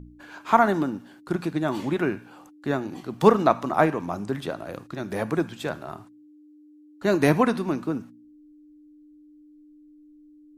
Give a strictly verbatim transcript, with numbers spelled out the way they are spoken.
하나님은 그렇게 그냥 우리를 그냥 그 버릇 나쁜 아이로 만들지 않아요. 그냥 내버려 두지 않아. 그냥 내버려 두면 그건